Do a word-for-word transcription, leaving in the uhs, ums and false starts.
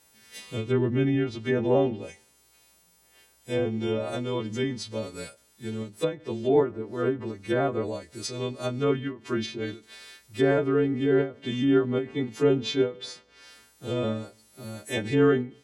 Uh, there were many years of being lonely. And uh, I know what he means by that. You know, and thank the Lord that we're able to gather like this. And I know you appreciate it. Gathering year after year, making friendships, uh, uh, and hearing